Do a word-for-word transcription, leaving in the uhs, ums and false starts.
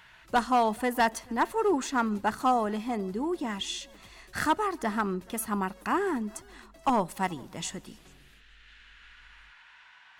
به حافظت نفروشم به خال هندویش، خبر دهم که سمرقند آفریده شدی.